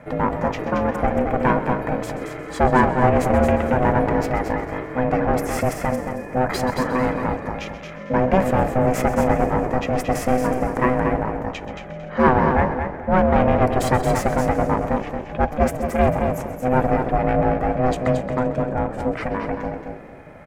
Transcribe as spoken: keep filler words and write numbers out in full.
Not touch forward thirty without topics, so that there is no need for level translator when the host system works at a higher voltage. By default, the secondary voltage is the same as the primary voltage. However, one may need to set the secondary voltage to at least three volts in order to enable the U S B pointing out functionality.